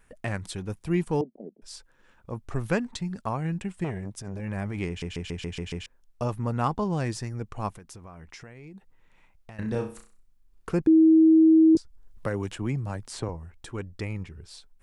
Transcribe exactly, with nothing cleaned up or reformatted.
answer the threefold purpose of preventing our interference in their navigation, of monopolizing the profits of our trade, and of clipping by which we might soar to a dangerous